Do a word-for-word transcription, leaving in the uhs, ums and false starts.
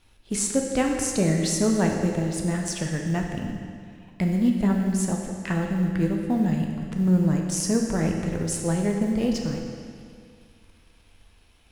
He slipped down the stairs so lightly that his master heard nothing, and then he found himself out in a beautiful night with the moonlight so bright that it was lighter than daytime.